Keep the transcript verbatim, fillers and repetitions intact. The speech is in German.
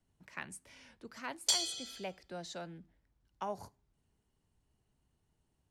kannst. Du kannst als Reflektor schon auch